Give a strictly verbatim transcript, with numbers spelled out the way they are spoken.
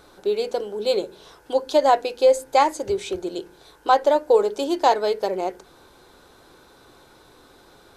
पीडित मुलीने मुख्याध्यापिकेस त्याच दिवशी दिली, मात्र कोणतीही कारवाई करण्यात